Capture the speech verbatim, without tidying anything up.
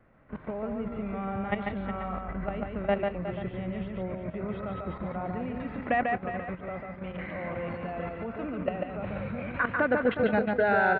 Prolaznicima naišli na zaista veliko oduševljenje što bilo šta što smo radili i su prepoznali što smo mi hteli, posebno deca. A sada, pošto nas